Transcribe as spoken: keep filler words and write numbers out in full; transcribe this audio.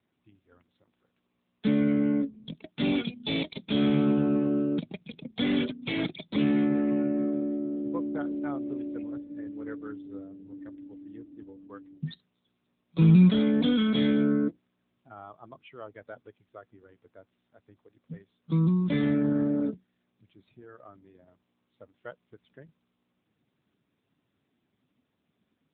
be here in Sunford. Both that sound really similar, and whatever's uh, more comfortable for you, they both work. Uh, I'm not sure I got that lick exactly right, but that's, I think, what he plays, which is here on the uh, seventh fret, fifth string.